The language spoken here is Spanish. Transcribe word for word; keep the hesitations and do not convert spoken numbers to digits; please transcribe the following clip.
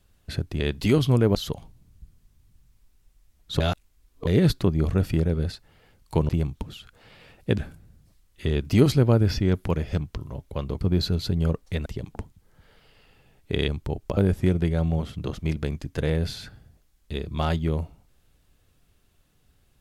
Dios no le basó. O sea, esto Dios refiere, ¿ves? Con tiempos. El, eh, Dios le va a decir, por ejemplo, ¿no? Cuando dice el Señor en tiempo. Eh, va a decir, digamos, dos mil veintitrés, eh, mayo,